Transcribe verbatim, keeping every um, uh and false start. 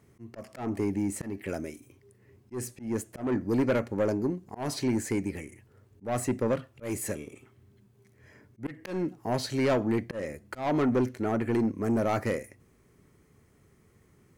பத்தாம் தேதி சனிக்கிழமை. எஸ்பிஎஸ் தமிழ் ஒலிபரப்பு வழங்கும் ஆஸ்திரேலிய செய்திகள். வாசிப்பவர் ரைசல். பிரிட்டன், ஆஸ்திரேலியா உள்ளிட்ட காமன்வெல்த் நாடுகளின் மன்னராக